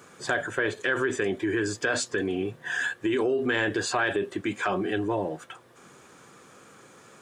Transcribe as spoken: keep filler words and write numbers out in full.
sacrificed everything to his destiny, the old man decided to become involved.